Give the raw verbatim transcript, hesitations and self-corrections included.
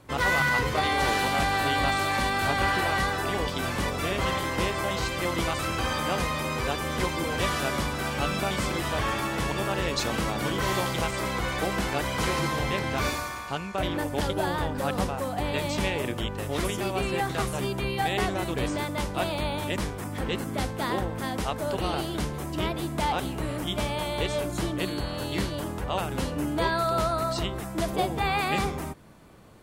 または販売を行っています。価格は料金のページに掲載しております。なお、楽曲をレンタル、販売する際、このナレーションが取り除きます。本楽曲のレンタル、販売をご希望の方は、電子メールにてお問い合わせください。メールアドレス、アイエヌエヌオー アットマーク、ティーアイイーエスエルユーアール ドット シーオーエム